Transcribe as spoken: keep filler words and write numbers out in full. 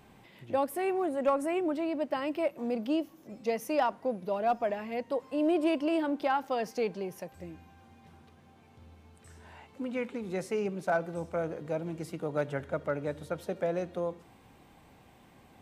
Doctor साहब doctor साहब मुझे ये बताएं कि मिर्गी जैसे आपको दौरा पड़ा है तो इमीडिएटली हम क्या फर्स्ट एड ले सकते हैं? इमीडिएटली जैसे ही मिसाल के तौर पर घर में किसी को अगर झटका पड़ गया तो सबसे पहले तो